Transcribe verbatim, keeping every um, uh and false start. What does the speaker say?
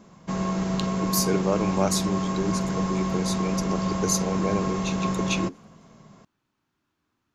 Observar um máximo de dois campos de conhecimento na aplicação é meramente indicativo.